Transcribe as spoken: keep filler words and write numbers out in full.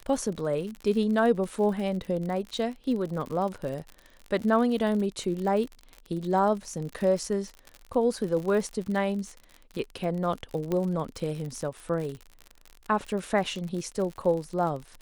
Possibly, did he know beforehand her nature, he would not love her, but knowing it only too late, he loves and curses, calls her the worst of names, yet cannot or will not tear himself free. After a fashion he still calls love,